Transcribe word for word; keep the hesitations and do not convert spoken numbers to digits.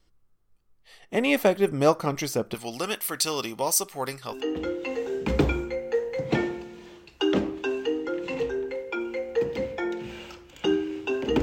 Any effective male contraceptive will limit fertility while supporting health.